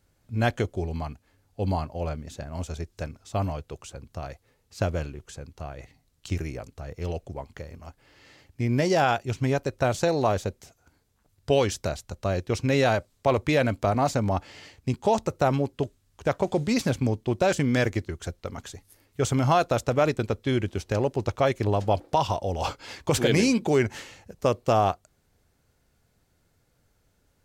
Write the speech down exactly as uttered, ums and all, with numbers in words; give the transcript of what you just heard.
näkökulman omaan olemiseen, on se sitten sanoituksen tai sävellyksen tai kirjan tai elokuvan keinoin, niin ne jää, jos me jätetään sellaiset pois tästä, tai että jos ne jää paljon pienempään asemaan, niin kohta tämä, muuttuu, tämä koko business muuttuu täysin merkityksettömäksi, jossa me haetaan sitä välitöntä tyydytystä ja lopulta kaikilla on vaan paha olo, koska niin, niin kuin tota,